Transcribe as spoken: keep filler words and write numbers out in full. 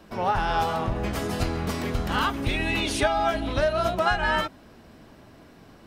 Wow. I'm beauty short and little, but I'm